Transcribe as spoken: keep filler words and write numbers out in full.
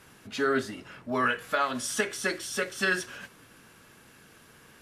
Jersey, where it found six six sixes